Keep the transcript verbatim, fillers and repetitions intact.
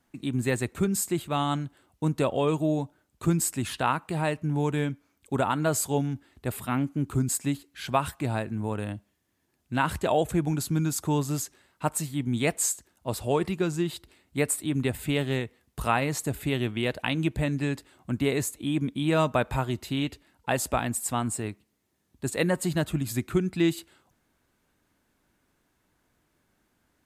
eben sehr, sehr künstlich waren und der Euro künstlich stark gehalten wurde oder andersrum der Franken künstlich schwach gehalten wurde. Nach der Aufhebung des Mindestkurses hat sich eben jetzt aus heutiger Sicht jetzt eben der faire Preis, der faire Wert eingependelt und der ist eben eher bei Parität als bei eins Komma zwanzig. Das ändert sich natürlich sekündlich